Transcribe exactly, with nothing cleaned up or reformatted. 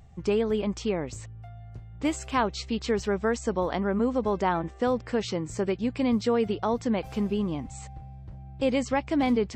Daily and Tears. This couch features reversible and removable down-filled cushions so that you can enjoy the ultimate convenience. It is recommended to